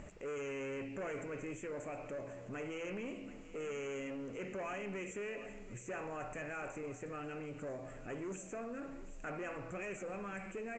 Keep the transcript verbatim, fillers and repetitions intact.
E poi, come ti dicevo, ho fatto Miami e, e poi invece siamo atterrati insieme a un amico a Houston, abbiamo preso la macchina